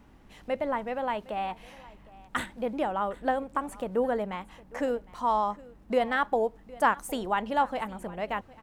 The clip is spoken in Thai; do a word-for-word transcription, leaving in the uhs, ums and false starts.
ไม่เป็นไรไม่เป็นไรแกอ่ะเดี๋ยวเดี๋ยวเราเริ่มตั้งสเกจดูกันเลยไหมคือพอเดือนหน้าปุ๊บจากสี่วันที่เราเคยอ่านหนังสือมาด้วยกัน